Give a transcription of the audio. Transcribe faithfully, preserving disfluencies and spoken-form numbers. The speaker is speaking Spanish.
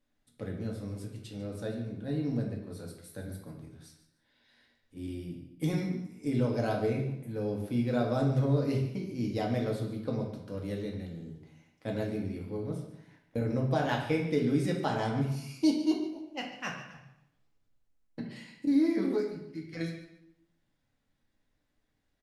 premios o no sé qué chingados. Hay, un- hay un montón de cosas que están escondidas. Y, y, y lo grabé, lo fui grabando y, y ya me lo subí como tutorial en el canal de videojuegos. Pero no para gente, lo hice para mí. Y, güey, ¿qué crees?